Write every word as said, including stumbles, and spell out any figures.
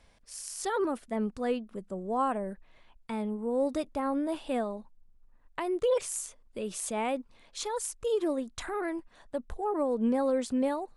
Some of them played with the water and rolled it down the hill. "And this," they said, "shall speedily turn the poor old miller's mill."